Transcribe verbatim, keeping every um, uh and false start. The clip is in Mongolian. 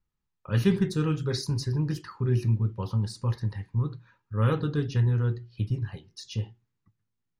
Олимпиад зориулж барьсан цэнгэлдэх хүрээлэнгүүд болон спортын танхимууд Рио де Жанейрод хэдийн хаягджээ.